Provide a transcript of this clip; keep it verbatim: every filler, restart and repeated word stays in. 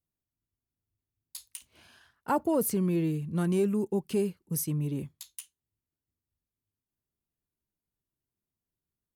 Akwa osimiri nọ n'elu oke osimiri.